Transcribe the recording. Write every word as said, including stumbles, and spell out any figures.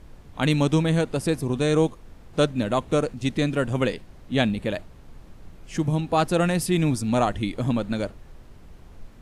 आणि मधुमेह तसेच हृदयरोग तज्ज्ञ डॉक्टर जितेंद्र ढवळे यांनी केलाय। शुभम पाचरणे, सी न्यूज मराठी, अहमदनगर।